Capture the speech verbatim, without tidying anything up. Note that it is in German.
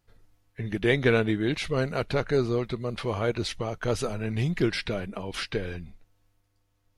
In Gedenken an die Wildschwein-Attacke sollte man vor Heides Sparkasse einen Hinkelstein aufstellen.